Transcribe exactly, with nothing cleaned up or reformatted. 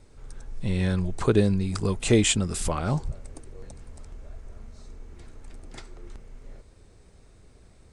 and we'll put in the location of the file.